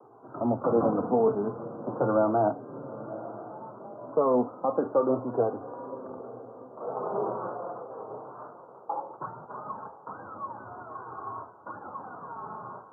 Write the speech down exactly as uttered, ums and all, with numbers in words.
I'm going to put it on the floor here and cut around that. So I'll take start doing some cutting.